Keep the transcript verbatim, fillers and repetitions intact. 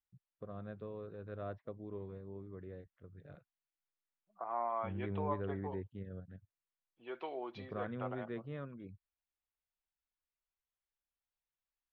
पुराने तो जैसे राज कपूर हो गए, वो भी बढ़िया एक्टर थे यार। हाँ ये उनकी तो मूवीज अब अभी भी देखो, देखी है मैंने। ये तो वो ओजीज पुरानी एक्टर मूवीज है। देखी है उनकी।